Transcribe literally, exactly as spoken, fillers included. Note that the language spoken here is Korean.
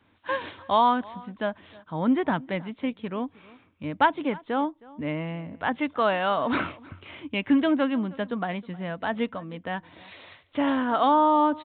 어, 저 진짜 아, 언제 다 빼지? 칠 킬로그램? 예, 빠지겠죠? 네, 빠질 거예요. 예, 긍정적인 문자 좀 많이 주세요. 빠질 겁니다. 자, 어,